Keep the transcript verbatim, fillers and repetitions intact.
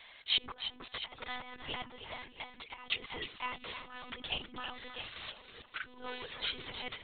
She glanced at them and the and addresses and smiled again. Smiled again. Cruel, she said.